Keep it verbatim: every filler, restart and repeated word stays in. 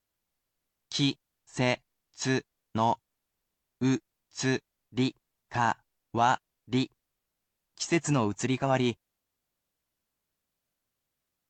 きせつのうつりかわり。季節の移り変わり。